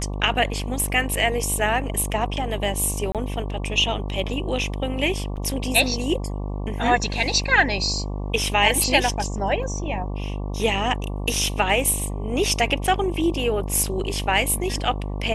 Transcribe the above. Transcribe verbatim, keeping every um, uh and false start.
aber ich muss ganz ehrlich sagen, es gab ja eine Version von Patricia und Paddy ursprünglich zu diesem Echt? Lied. Mhm. Oh, die kenne ich gar nicht. Ich weiß nicht. Ist ja noch was Neues hier. Ja, ich weiß nicht. Da gibt es auch ein Video zu. Ich weiß nicht, ob Paddy